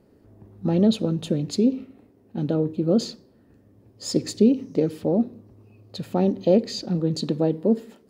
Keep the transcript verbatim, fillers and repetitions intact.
minus one hundred twenty, and that will give us sixty. Therefore, to find x, I'm going to divide both